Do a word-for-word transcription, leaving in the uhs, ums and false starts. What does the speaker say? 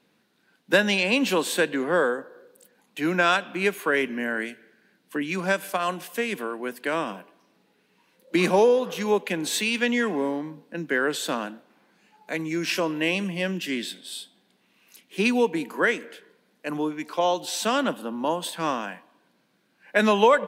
Then the angel said to her, "Do not be afraid, Mary, for you have found favor with God. Behold, you will conceive in your womb and bear a son, and you shall name him Jesus. He will be great and will be called Son of the Most High. And the Lord